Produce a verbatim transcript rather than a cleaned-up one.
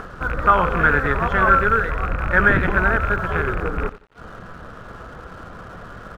Sağ olsun belediye. Teşekkür ediyoruz. Emeğe geçenlere hepsine teşekkür ediyoruz.